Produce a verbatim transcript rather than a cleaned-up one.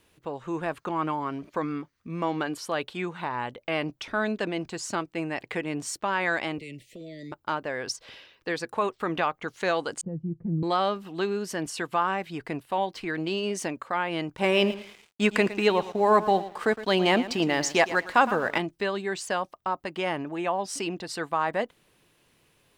People who have gone on from moments like you had and turned them into something that could inspire and inform others. There's a quote from Doctor Phil that says, you can love, lose, and survive. You can fall to your knees and cry in pain. You can feel a horrible, crippling emptiness, yet recover and fill yourself up again. We all seem to survive it.